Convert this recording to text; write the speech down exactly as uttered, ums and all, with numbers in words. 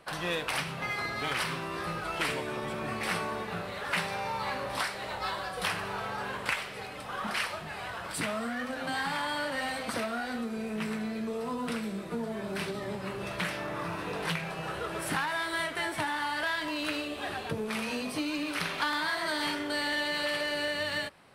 이게 네, 젊은 날의 젊음을 모르고 사랑할 땐 사랑이 보이지 않았네.